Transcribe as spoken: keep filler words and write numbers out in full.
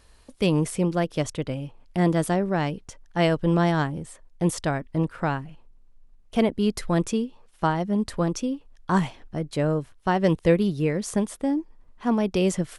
Things seemed like yesterday, and as I write, I open my eyes and start and cry. Can it be twenty, five and twenty? Aye, by Jove, five and thirty years since then? How my days have